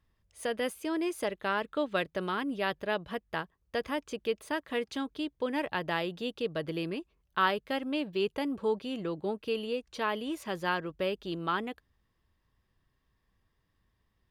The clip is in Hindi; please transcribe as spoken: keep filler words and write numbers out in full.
सदस्यों ने सरकार को वर्तमान यात्रा भत्ता तथा चिकित्सा खर्चों की पुनर्अदायगी के बदले में आयकर में वेतनभोगी लोगों के लिए चालीस हजार रुपये की मानक